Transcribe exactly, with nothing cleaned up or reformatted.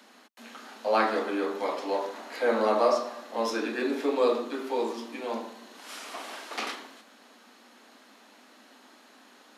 I like your video quite a lot. Cameradas. Alltså I vill filma before, you know.